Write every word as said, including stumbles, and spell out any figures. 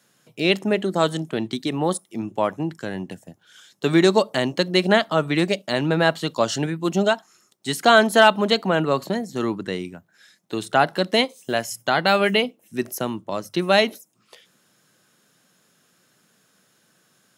Eighth में two thousand twenty के most important current affair. तो वीडियो को एंड तक देखना है और वीडियो के एंड में मैं आपसे क्वेश्चन भी पूछूंगा जिसका आंसर आप मुझे कमेंट बॉक्स में जरूर बताइएगा। तो स्टार्ट करते हैं। Let's start our day with some positive vibes.